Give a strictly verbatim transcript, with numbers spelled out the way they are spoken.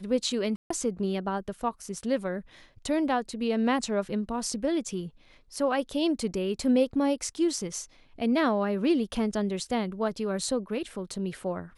which you entrusted me about the fox's liver turned out to be a matter of impossibility, so I came today to make my excuses, and now I really can't understand what you are so grateful to me for."